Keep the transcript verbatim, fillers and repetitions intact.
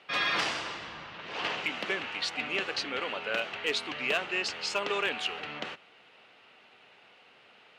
Την Πέμπτη στη μία τα ξημερώματα, Estudiantes San Lorenzo.